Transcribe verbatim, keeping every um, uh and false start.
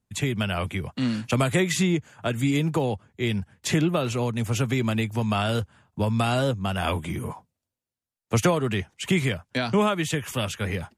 man afgiver. Mm. Så man kan ikke sige, at vi indgår en tilvalgsordning, for så ved man ikke, hvor meget, hvor meget man afgiver. Forstår du det? Skik her. Ja. Nu har vi seks flasker her.